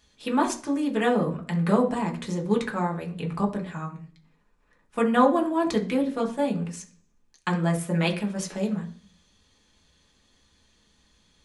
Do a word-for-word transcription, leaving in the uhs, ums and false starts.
He must leave Rome and go back to the woodcarving in Copenhagen, for no one wanted beautiful things unless the maker was famous.